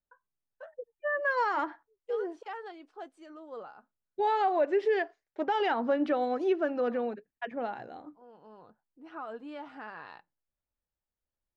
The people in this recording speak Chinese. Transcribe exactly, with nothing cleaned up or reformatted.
啊，就哟是天呐，你破纪录了！哇，我就是不到两分钟，一分多钟我就猜出来了。嗯嗯，你好厉害！